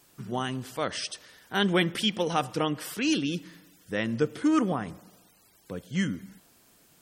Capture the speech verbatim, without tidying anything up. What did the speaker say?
wine first. And when people have drunk freely, then the poor wine. But you